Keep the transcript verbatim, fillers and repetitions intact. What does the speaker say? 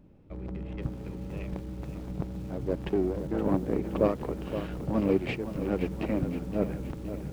I've got two. I've got one at eight o'clock with one leadership and another at ten and another.